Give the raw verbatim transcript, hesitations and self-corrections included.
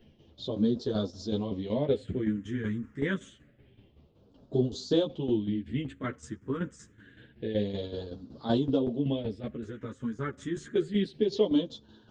somente às dezenove horas, foi um dia intenso, com cento e vinte participantes, é, ainda algumas apresentações artísticas e especialmente